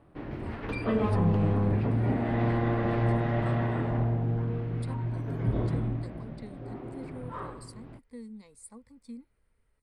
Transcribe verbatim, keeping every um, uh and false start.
Trong bản tin thời sự tại quảng trường Thành Phêrô vào sáng thứ Tư ngày sáu tháng chín.